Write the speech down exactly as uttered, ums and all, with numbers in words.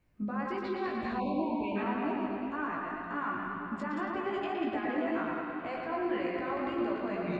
Budget ᱨᱮᱭᱟᱜ ᱫᱷᱟᱨᱚᱱᱟ ᱵᱮᱱᱟᱣ ᱢᱮ ᱟᱨ ᱟᱢ ᱡᱟᱦᱟᱸ ᱛᱤᱱᱟᱹᱜ ᱮᱢ ᱫᱟᱲᱮᱭᱟᱜᱼᱟ ᱮᱠᱟᱣᱩᱱᱴ ᱨᱮ ᱠᱟᱹᱣᱰᱤ ᱫᱚᱦᱚᱭ ᱢᱮ ᱾